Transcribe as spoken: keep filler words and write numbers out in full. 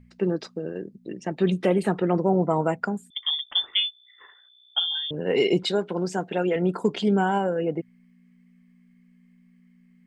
un peu notre, heu, c'est un peu l'Italie, c'est un peu l'endroit où on va en vacances. Heu et et tu vois, pour nous, c'est un peu là où il y a le microclimat, heu, il y a des